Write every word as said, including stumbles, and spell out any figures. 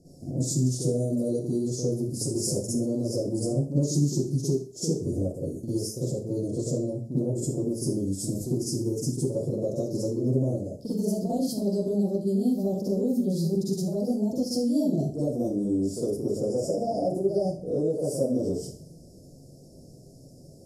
Oczywiście najlepiej jeszcze wypisać zmienione zarządzania. No oczywiście picie ciepłych napoi. Jest też odpowiednio rzeczone. Nie możecie produkcji mieć instrukcji, w ciepła herbata to jest jakby normalne. Kiedy zadbaliśmy o dobre nawodnienie, warto również zwrócić uwagę na to, co jemy. Jak dla mnie jest pierwsza zasada, a druga niekosztowna rzecz.